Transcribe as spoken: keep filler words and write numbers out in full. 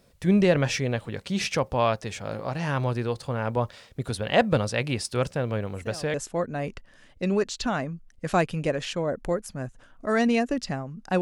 tündérmesének, hogy a kis csapat és a, a Real Madrid otthonába, miközben ebben az egész történetben, amiről most beszélek, this fortnight, in which time, if I can get ashore at Portsmouth or any other town, I